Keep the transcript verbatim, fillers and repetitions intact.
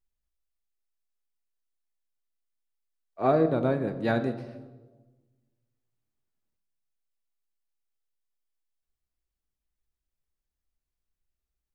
Aynen aynen. Yani